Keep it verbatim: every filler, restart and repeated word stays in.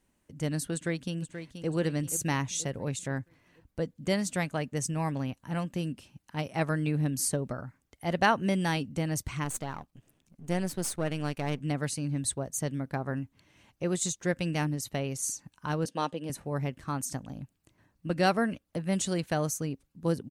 Dennis was drinking, it would have been smash, said Oyster. But Dennis drank like this normally. I don't think I ever knew him sober. At about midnight, Dennis passed out. Dennis was sweating like I had never seen him sweat, said McGovern. It was just dripping down his face. I was mopping his forehead constantly. McGovern eventually fell asleep. Was